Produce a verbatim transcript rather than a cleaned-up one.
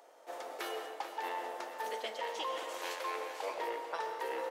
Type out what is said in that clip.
Bisa cuci-cuci? Oke. Ah.